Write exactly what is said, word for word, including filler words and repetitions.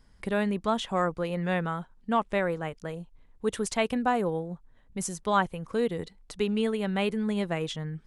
could only blush horribly and murmur, "Not very lately," which was taken by all, Missus Blythe included, to be merely a maidenly evasion.